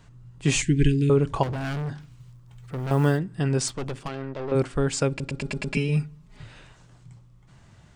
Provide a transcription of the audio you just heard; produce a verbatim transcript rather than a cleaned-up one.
distribute a load call down for a moment, and this will define the load for sub key.